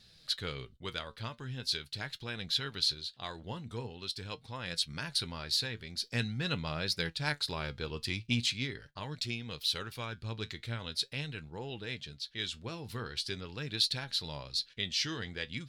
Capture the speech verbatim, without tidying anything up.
Code. With our comprehensive tax planning services, our one goal is to help clients maximize savings and minimize their tax liability each year. Our team of certified public accountants and enrolled agents is well versed in the latest tax laws, ensuring that you